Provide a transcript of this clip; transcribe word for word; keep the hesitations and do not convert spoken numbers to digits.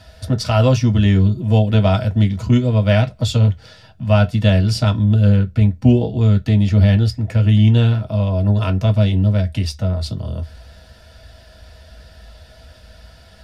med tredive års jubilæet, hvor det var, at Mikkel Kryger var vært, og så var de der alle sammen, øh, Bengt Burg, øh, Dennis Johannessen, Karina og nogle andre var inde og være gæster og sådan noget.